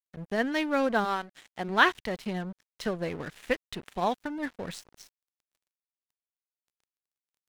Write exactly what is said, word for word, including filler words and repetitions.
And then they rode on and laughed at him till they were fit to fall from their horses.